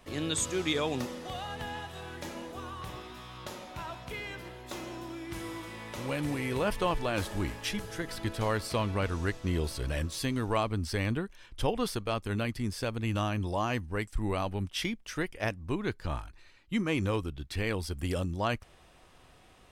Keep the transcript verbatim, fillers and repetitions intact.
in the studio. And when we left off last week, Cheap Trick's guitarist, songwriter Rick Nielsen and singer Robin Zander told us about their nineteen seventy-nine live breakthrough album, Cheap Trick at Budokan. You may know the details of the unlikely